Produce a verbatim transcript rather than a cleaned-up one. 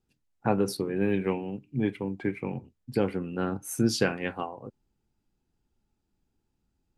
他的所谓的那种那种这种叫什么呢？思想也好，